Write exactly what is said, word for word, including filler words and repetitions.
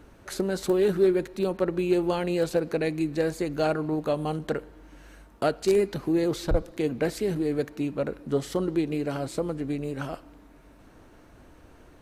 में सोए हुए व्यक्तियों पर भी ये वाणी असर करेगी, जैसे गारुड़ का मंत्र अचेत हुए उस सर्प के डसे हुए व्यक्ति पर, जो सुन भी नहीं रहा, समझ भी नहीं रहा,